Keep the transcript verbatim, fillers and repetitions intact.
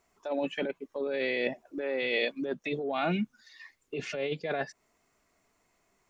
gusta mucho el equipo de, de, de Tijuana y Faker.